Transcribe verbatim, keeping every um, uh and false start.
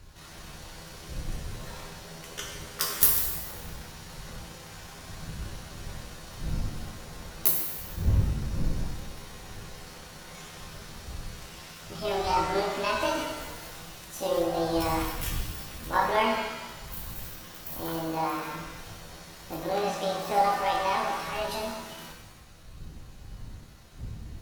Here we have one connected to the uh, bubbler, and uh, the balloon is being filled up right now with hydrogen.